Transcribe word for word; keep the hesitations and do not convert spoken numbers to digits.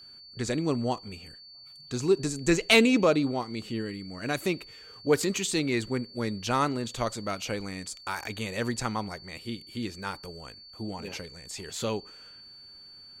does anyone want me here? Does, does does anybody want me here anymore? And I think what's interesting is when, when John Lynch talks about Trey Lance, I, again, every time I'm like, man, he he is not the one who wanted yeah. Trey Lance here. So